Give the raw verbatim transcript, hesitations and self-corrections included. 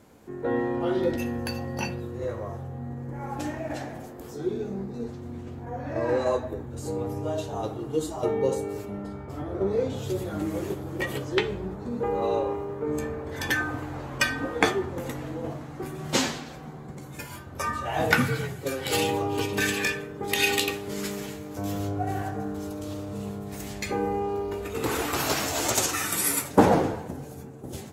اه بس ما تطلعش عدو، دوس على البسط. اه مش عارف